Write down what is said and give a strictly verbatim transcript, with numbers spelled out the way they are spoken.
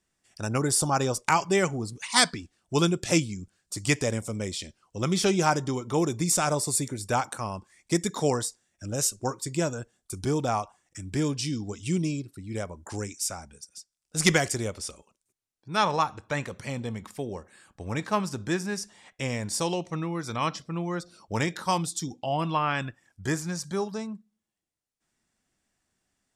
And I know there's somebody else out there who is happy, willing to pay you to get that information. Well, let me show you how to do it. Go to the side hustle secrets dot com, get the course, and let's work together to build out and build you what you need for you to have a great side business. Let's get back to the episode. There's not a lot to thank a pandemic for, but when it comes to business and solopreneurs and entrepreneurs, when it comes to online business building,